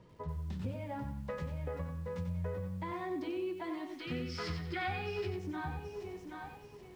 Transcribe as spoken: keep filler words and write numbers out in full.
Get up, get up, and even if this day is not